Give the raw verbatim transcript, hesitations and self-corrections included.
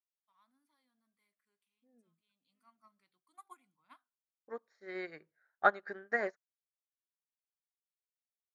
아는 사이였는데 그 음. 개인적인 인간관계도 끊어버린 거야? 그렇지. 아니 근데